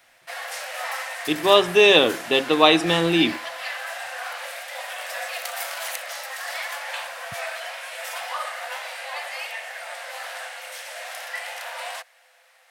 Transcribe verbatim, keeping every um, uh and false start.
It was there that the wise man lived.